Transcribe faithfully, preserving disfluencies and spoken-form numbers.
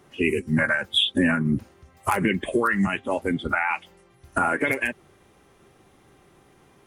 dedicated minutes. And I've been pouring myself into that. Uh, kind of